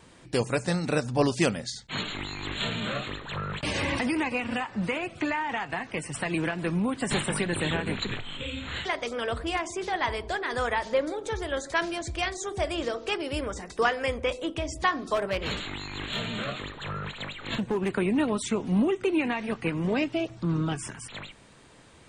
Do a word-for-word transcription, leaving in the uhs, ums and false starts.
Te ofrecen Redvoluciones. Hay una guerra declarada que se está librando en muchas estaciones de radio. La tecnología ha sido la detonadora de muchos de los cambios que han sucedido, que vivimos actualmente y que están por venir. Un público y un negocio multimillonario que mueve masas.